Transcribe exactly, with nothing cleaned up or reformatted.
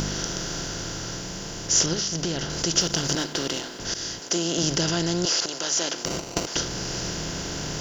Слышь, Сбер, ты че там в натуре? Ты и давай на них не базарь.